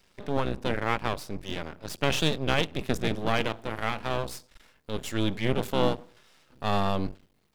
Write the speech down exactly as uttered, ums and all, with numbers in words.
the one at the Rathaus in Vienna, especially at night because they light up the Rathaus. It looks really beautiful. Um,